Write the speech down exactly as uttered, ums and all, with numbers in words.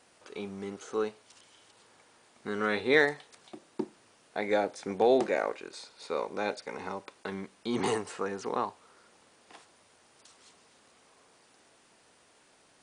immensely. And then right here, I got some bowl gouges, so that's going to help im immensely as well.